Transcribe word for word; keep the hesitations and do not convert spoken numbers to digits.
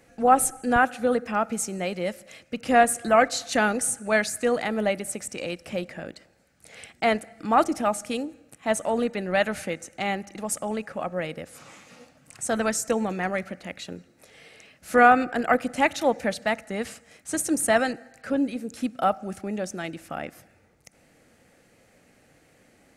was not really PowerPC native because large chunks were still emulated sixty-eight K code. And multitasking has only been retrofit, and it was only cooperative. So there was still no memory protection. From an architectural perspective, System seven couldn't even keep up with Windows ninety-five.